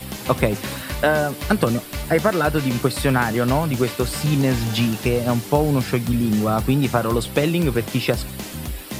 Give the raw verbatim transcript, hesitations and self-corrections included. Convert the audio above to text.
Ok, uh, Antonio, hai parlato di un questionario, no? Di questo SINESG, che è un po' uno scioglilingua, quindi farò lo spelling per chi ci ascolta.